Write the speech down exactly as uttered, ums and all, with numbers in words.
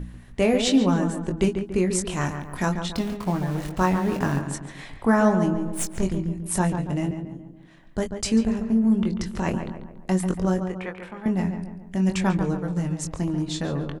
There she was, the big fierce cat, crouched in a corner with fiery eyes, growling and spitting at sight of an enemy, but too badly wounded to fight, as the blood that dripped from her neck and the tremble of her limbs plainly showed.